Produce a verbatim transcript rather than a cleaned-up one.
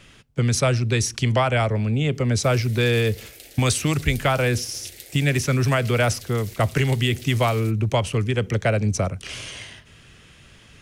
pe mesajul de schimbare a României, pe mesajul de măsuri prin care tinerii să nu-și mai dorească ca prim obiectiv al, după absolvire, plecarea din țară.